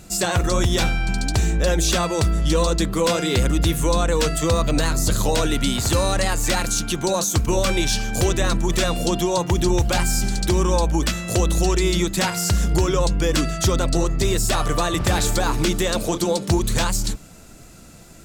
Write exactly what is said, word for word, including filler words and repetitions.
سر رویم امشب و یادگاری رو دیوار اتاق مغز خالی بیزاره از هرچی که باسوبانیش خودم بودم خدا بود و بس دورا بود خودخوری و ترس گلاب برود شدم قده صبر ولی دشت فهمیدم خودم بود هست